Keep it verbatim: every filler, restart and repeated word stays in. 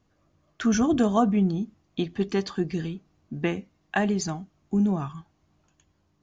Toujours de robe unie, il peut être gris, bai, alezan ou noir.